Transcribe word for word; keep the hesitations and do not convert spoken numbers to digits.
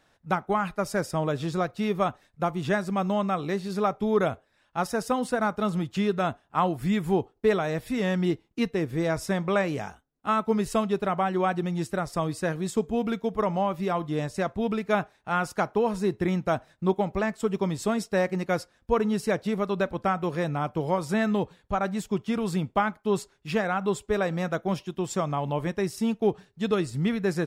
da quarta sessão legislativa da vigésima nona legislatura. A sessão será transmitida ao vivo pela F M e T V Assembleia. A Comissão de Trabalho, Administração e Serviço Público promove audiência pública às quatorze e trinta no Complexo de Comissões Técnicas, por iniciativa do deputado Renato Roseno, para discutir os impactos gerados pela Emenda Constitucional noventa e cinco de dois mil e dezenove.